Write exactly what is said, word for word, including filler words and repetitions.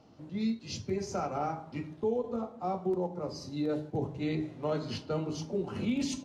lhe dispensará de toda a burocracia, porque nós estamos com risco